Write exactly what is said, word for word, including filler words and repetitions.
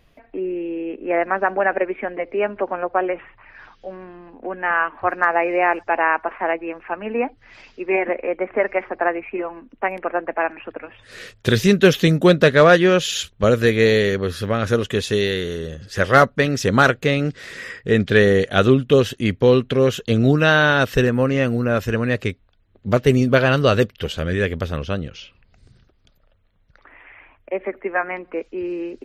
y, y además dan buena previsión de tiempo, con lo cual es un, una jornada ideal para pasar allí en familia y ver eh, de cerca esta tradición tan importante para nosotros. trescientos cincuenta caballos, parece que pues, van a ser los que se, se rapen, se marquen entre adultos y poltros en una ceremonia, en una ceremonia que va, teniendo, va ganando adeptos a medida que pasan los años. Efectivamente, y